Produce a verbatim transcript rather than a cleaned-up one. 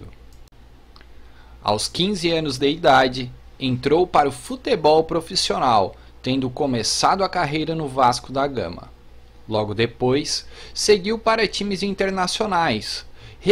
Aos quinze anos de idade, entrou para o futebol profissional, tendo começado a carreira no Vasco da Gama. Logo depois, seguiu para times internacionais,